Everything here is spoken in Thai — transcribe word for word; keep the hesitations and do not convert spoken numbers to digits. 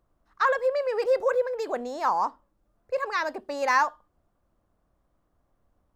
เอาแล้วพี่ไม่มีวิธีพูดที่มันดีกว่านี้หรอพี่ทำงานมากี่ปีแล้ว